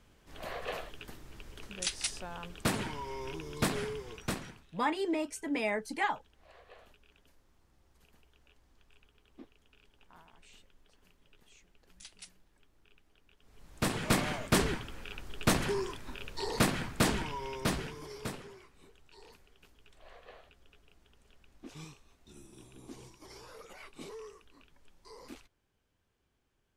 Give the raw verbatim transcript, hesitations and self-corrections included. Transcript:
this, um... Money makes the mayor to go. Ah, shit. Shoot them again.